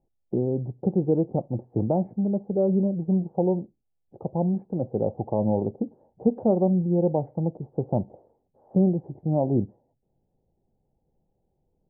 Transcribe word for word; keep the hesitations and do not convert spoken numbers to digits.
e, dikkat ederek yapmak istiyorum. Ben şimdi mesela yine bizim bu salon kapanmıştı mesela, sokağın oradaki. Tekrardan bir yere başlamak istesem, senin de fikrini alayım.